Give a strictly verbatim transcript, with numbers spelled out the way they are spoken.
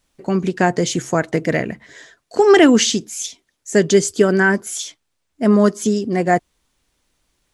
complicate și foarte grele. Cum reușiți să gestionați emoții negative?